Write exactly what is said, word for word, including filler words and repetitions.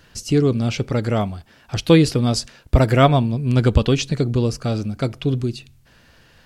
тестируем наши программы. А что, если у нас программа многопоточная, как было сказано? Как тут быть?